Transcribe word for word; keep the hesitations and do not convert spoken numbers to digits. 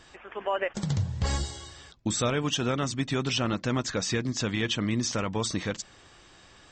Slobode. U Sarajevu će danas biti održana tematska sjednica Vijeća ministara Bosne i Hercegovine.